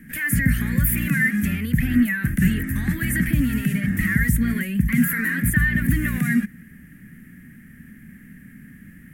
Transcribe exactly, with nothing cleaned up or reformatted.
Caster Hall of Famer Danny Pena, the always opinionated Paris Lily, and from outside of the norm,